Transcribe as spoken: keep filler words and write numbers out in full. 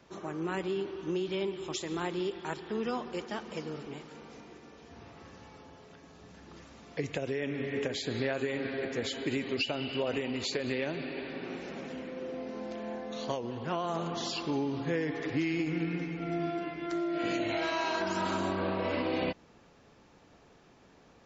Juan Mari, Miren, Jose Mari, Arturo eta Edurne. Aitaren eta Semearen eta Espiritu Santuaren izenean, jauna zuekin.